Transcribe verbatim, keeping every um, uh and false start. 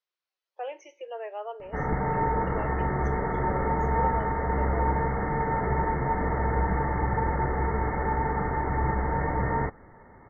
Cal insistir una vegada més en el tipus